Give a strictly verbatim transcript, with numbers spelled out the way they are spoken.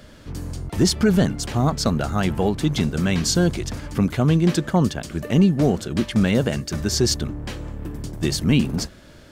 This prevents parts under high voltage in the main circuit from coming into contact with any water which may have entered the system. This means